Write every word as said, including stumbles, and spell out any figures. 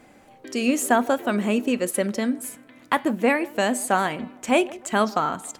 Do you suffer from hay fever symptoms? At the very first sign, take Telfast.